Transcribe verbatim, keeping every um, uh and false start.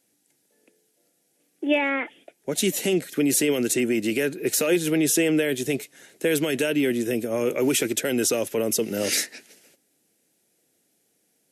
Yeah. What do you think when you see him on the T V? Do you get excited when you see him there? Do you think, there's my daddy? Or do you think, oh, I wish I could turn this off, but on something else?